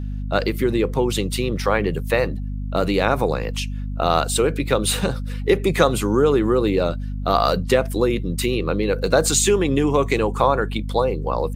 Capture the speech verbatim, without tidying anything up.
uh, if you're the opposing team trying to defend uh, the Avalanche. Uh, so it becomes it becomes really, really a, a depth-laden team. I mean, that's assuming Newhook and O'Connor keep playing well. If